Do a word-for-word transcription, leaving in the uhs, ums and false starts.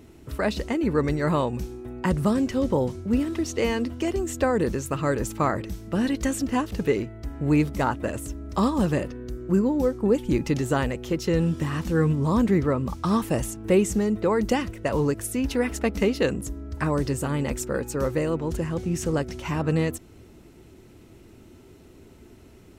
Fresh any room in your home. At Von Tobel, we understand getting started is the hardest part, but it doesn't have to be. We've got this. All of it. We will work with you to design a kitchen, bathroom, laundry room, office, basement, or deck that will exceed your expectations. Our design experts are available to help you select cabinets,